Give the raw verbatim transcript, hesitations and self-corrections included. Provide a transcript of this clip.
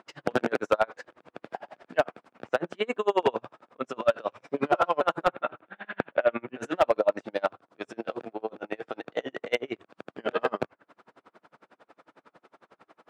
wurde mir gesagt, ja, San Diego und so weiter. Genau. ähm, wir sind aber gar nicht mehr. Wir sind irgendwo in der Nähe von L A. Ja.